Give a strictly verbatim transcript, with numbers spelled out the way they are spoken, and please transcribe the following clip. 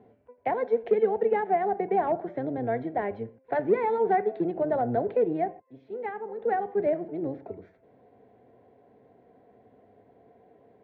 Ela diz que ele obrigava ela a beber álcool sendo menor de idade, fazia ela usar biquíni quando ela não queria e xingava muito ela por erros minúsculos.